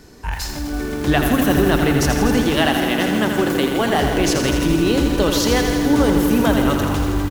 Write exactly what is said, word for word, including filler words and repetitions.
La fuerza de una prensa puede llegar a generar una fuerza igual al peso de quinientos SEAT uno encima del otro.